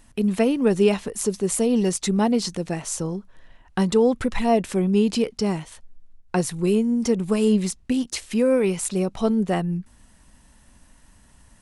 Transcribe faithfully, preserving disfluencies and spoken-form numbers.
In vain were the efforts of the sailors to manage the vessel, and all prepared for immediate death, as wind and waves beat furiously upon them.